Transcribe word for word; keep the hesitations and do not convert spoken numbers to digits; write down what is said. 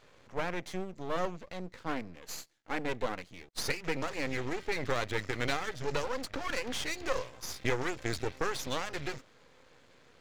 gratitude, love, and kindness. I'm Ed Donahue. Saving money on your roofing project at Menards with Owens Corning Shingles. Your roof is the first line of defense.